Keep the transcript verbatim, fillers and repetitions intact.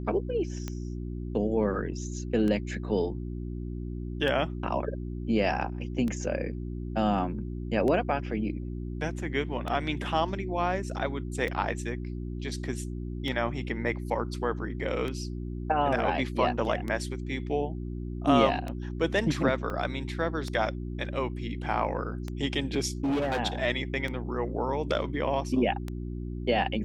Probably Thor's electrical yeah power. Yeah, I think so. Um, yeah. What about for you? That's a good one. I mean, comedy wise, I would say Isaac, just because you know he can make farts wherever he goes. Oh, and that right. would be fun yeah, to like yeah. mess with people. Um, yeah. But then Trevor. I mean, Trevor's got an O P power. He can just yeah. touch anything in the real world. That would be awesome. Yeah. Yeah. Exactly.